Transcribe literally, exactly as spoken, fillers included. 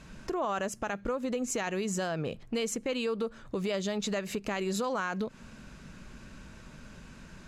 horas para providenciar o exame. Nesse período, o viajante deve ficar isolado